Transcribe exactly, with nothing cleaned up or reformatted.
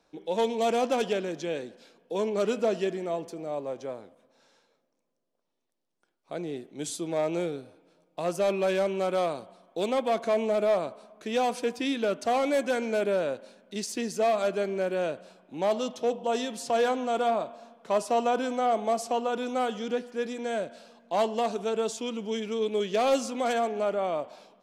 Onlara da gelecek. Onları da yerin altına alacak. Hani Müslümanı azarlayanlara, ona bakanlara, kıyafetiyle taan edenlere, istihza edenlere, malı toplayıp sayanlara, kasalarına, masalarına, yüreklerine Allah ve Resul buyruğunu yazmayanlara,